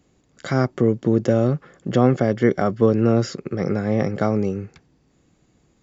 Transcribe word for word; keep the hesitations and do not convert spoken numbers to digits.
Ka Perumal John Frederick Adolphus Mcnair and Gao Ning